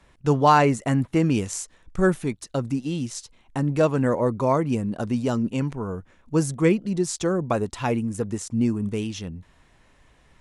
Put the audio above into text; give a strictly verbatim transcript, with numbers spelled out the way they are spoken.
The wise Anthemius, prefect of the East and governor or guardian of the young emperor, was greatly disturbed by the tidings of this new invasion.